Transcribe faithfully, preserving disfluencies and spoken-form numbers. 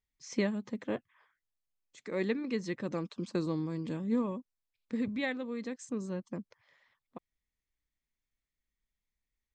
Siyaha tekrar. Çünkü öyle mi gezecek adam tüm sezon boyunca? Yo. Bir yerde boyayacaksınız zaten.